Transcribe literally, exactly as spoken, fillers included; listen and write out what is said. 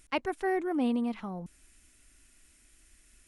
I preferred remaining at home.